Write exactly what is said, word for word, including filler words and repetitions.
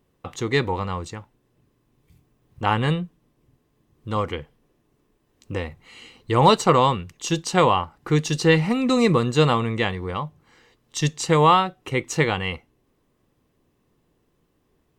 앞쪽에 뭐가 나오죠? 나는 너를. 네, 영어처럼 주체와 그 주체의 행동이 먼저 나오는 게 아니고요. 주체와 객체 간에